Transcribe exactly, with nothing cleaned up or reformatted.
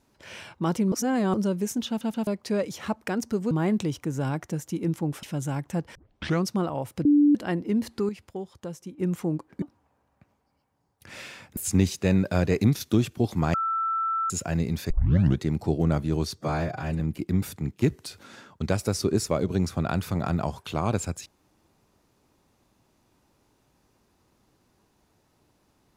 Martin Moser, ja, unser Wissenschaftsredakteur, ich habe ganz bewusst meintlich gesagt, dass die Impfung versagt hat. Klär uns mal auf. Bedeutet ein Impfdurchbruch, dass die Impfung... Jetzt nicht, denn äh, der Impfdurchbruch meint, dass es eine Infektion mit dem Coronavirus bei einem Geimpften gibt. Und dass das so ist, war übrigens von Anfang an auch klar. Das hat sich